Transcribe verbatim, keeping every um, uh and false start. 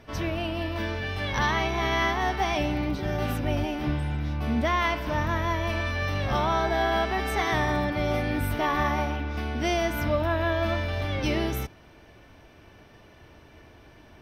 Dream I have angels' wings and I fly all over town in sky. This world used